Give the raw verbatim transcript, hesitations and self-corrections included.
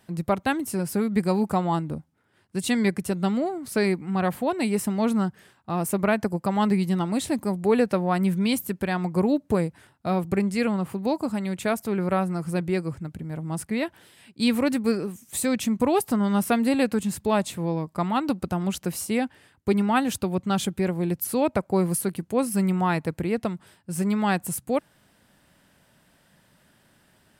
департаменте свою беговую команду. Зачем бегать одному в свои марафоны, если можно а, собрать такую команду единомышленников? Более того, они вместе, прямо группой, а, в брендированных футболках, они участвовали в разных забегах, например, в Москве. И вроде бы все очень просто, но на самом деле это очень сплачивало команду, потому что все понимали, что вот наше первое лицо такой высокий пост занимает, и при этом занимается спортом.